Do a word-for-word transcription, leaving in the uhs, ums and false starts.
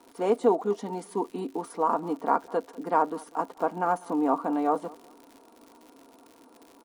cveće uključeni su i u slavni traktat Gradus ad Parnassum Johana Jozefa